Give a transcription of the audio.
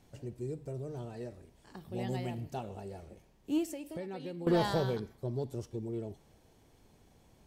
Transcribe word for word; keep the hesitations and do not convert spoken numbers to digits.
Le pidió perdón a Gayarre, a Julián monumental Gayarre. Y se hizo Pena que murió joven, como otros que murieron.